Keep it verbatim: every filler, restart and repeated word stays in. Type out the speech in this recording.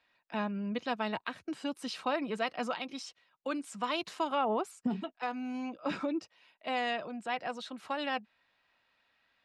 Ähm, mittlerweile achtundvierzig Folgen. Ihr seid also eigentlich uns weit voraus, ähm, und, äh, und seid also schon voll da